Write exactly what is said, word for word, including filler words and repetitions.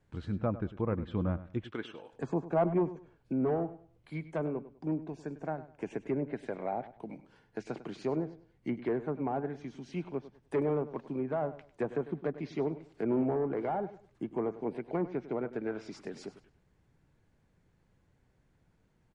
Representantes por Arizona expresó. Esos cambios no quitan los puntos centrales, que se tienen que cerrar como estas prisiones y que esas madres y sus hijos tengan la oportunidad de hacer su petición en un modo legal y con las consecuencias que van a tener asistencia.